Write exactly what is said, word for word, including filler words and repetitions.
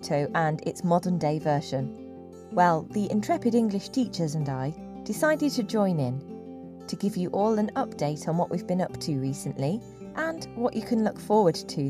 and its modern-day version. Well, the intrepid English teachers and I decided to join in to give you all an update on what we've been up to recently and what you can look forward to